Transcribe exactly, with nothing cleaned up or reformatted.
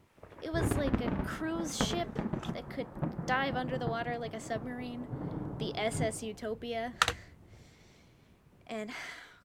It was like a cruise ship that could dive under the water like a submarine. The S S Utopia. And